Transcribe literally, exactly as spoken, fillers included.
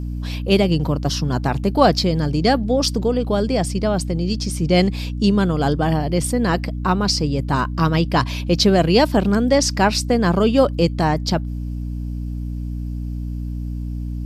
Eraginkortasuna tarteko atsedenaldira bost goleko aldea zirabazten iritsi ziren Imanol Albarezenak hamasei eta hamaika. Etxeberria, Fernandez, Karsten, Arroyo eta Txap